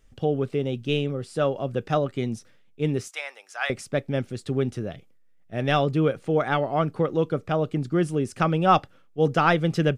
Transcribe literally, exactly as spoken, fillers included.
pull within a game or so of the Pelicans in the standings. I expect Memphis to win today. And that'll do it for our on-court look of Pelicans Grizzlies. Coming up, we'll dive into the